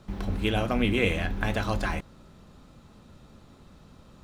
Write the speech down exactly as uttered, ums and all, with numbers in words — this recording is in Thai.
ผมคิดแล้วต้องมีพี่เอ๋น่าจะเข้าใจ